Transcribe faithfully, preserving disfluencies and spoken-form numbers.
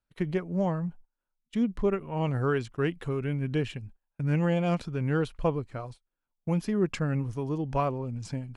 It could get warm. Jude put on her his greatcoat in addition, and then ran out to the nearest public house, whence he returned with a little bottle in his hand.